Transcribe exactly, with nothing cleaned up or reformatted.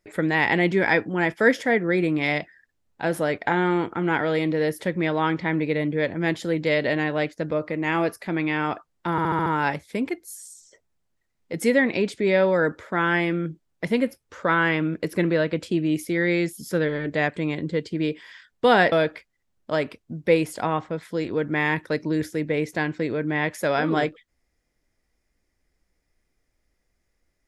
from that. And I do, I, when I first tried reading it, I was like, I don't, I'm not really into this. It took me a long time to get into it. Eventually did. And I liked the book, and now it's coming out. Uh, I think it's, it's either an H B O or a Prime. I think it's Prime. It's going to be like a T V series. So they're adapting it into T V, but book like based off of Fleetwood Mac, like loosely based on Fleetwood Mac. So I'm Ooh. like,